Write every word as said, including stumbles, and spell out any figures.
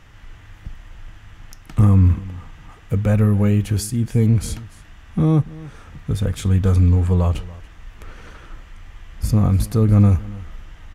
um, a better way to see things. Uh, this actually doesn't move a lot. So I'm still gonna